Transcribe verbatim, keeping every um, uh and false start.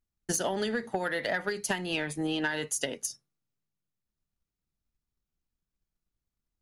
This is only recorded every ten years in the United States.